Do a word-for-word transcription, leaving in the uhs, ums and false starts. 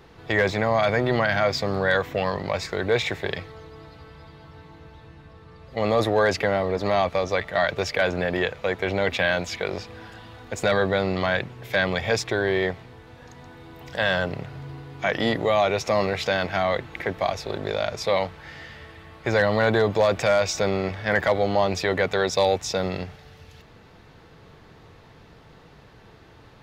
He goes, you know what, I think you might have some rare form of muscular dystrophy. When those words came out of his mouth, I was like, all right, this guy's an idiot. Like, there's no chance, because it's never been my family history, and I eat well. I just don't understand how it could possibly be that. So he's like, I'm gonna do a blood test, and in a couple months, you'll get the results, and